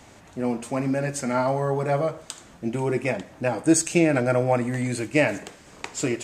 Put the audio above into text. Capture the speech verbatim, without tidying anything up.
you know, in twenty minutes, an hour or whatever, and do it again. Now, this can I'm going to want to reuse again. So you